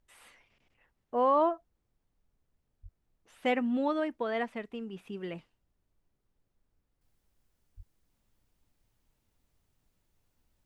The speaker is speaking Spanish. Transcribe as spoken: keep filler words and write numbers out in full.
O ser mudo y poder hacerte invisible.